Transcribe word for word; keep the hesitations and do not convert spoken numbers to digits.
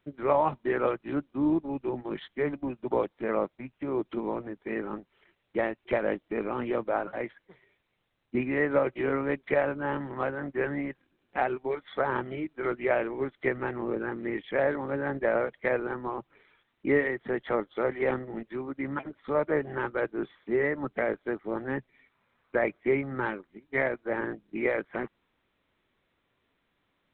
راه درازی و دور بود و مشکل بود و با ترافیک اتوبان تهران یا کرج تهران یا برعکس. دیگه رادیو رو بک کردم، اومدم دیدم البرز فهمید، رادیو البرز که من اومدم میشهر، اومدم دعوت کردم و یه سه چهار سالی هم اونجا بودیم. من سال نود و سه متاسفانه سکته مغزی کردن دیگه، اصلا